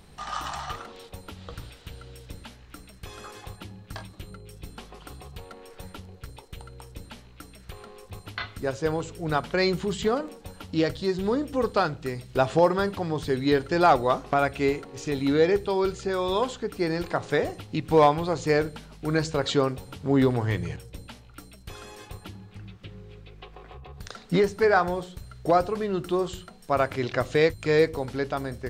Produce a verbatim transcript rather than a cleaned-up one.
Y hacemos una preinfusión. Y aquí es muy importante la forma en cómo se vierte el agua para que se libere todo el C O dos que tiene el café y podamos hacer una extracción muy homogénea. Y esperamos cuatro minutos para que el café quede completamente